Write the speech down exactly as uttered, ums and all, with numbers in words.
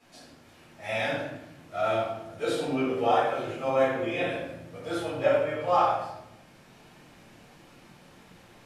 And uh, this one wouldn't apply because there's no equity in it. But this one definitely applies.